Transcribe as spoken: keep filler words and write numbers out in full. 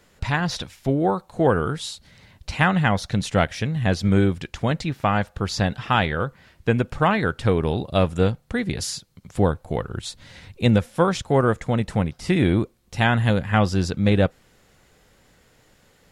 past four quarters, townhouse construction has moved twenty-five percent higher than the prior total of the previous four quarters. In the first quarter of twenty twenty-two, townhouses made up